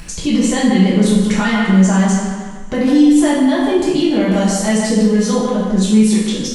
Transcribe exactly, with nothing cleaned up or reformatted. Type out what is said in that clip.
He descended, it was with triumph in his eyes, but he said nothing to either of us as to the result of his researches.